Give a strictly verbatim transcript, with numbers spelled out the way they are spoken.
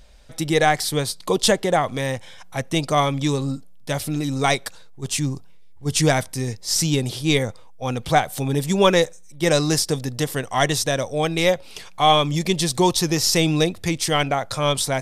to get access, go check it out, man. I think um you'll definitely like what you what you have to see and hear on the platform. And if you want to get a list of the different artists that are on there, um you can just go to this same link, patreon dot com slash